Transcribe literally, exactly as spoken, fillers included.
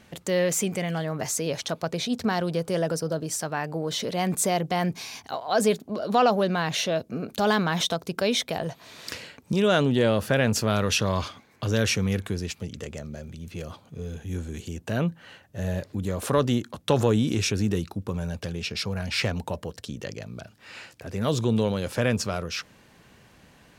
mert szintén egy nagyon veszélyes csapat, és itt már ugye tényleg az oda-visszavágós rendszerben azért valahol más, talán más taktika is kell? Nyilván ugye a Ferencváros a, az első mérkőzést majd idegenben vívja jövő héten. Ugye a Fradi a tavalyi és az idei kupamenetelése során sem kapott ki idegenben. Tehát én azt gondolom, hogy a Ferencváros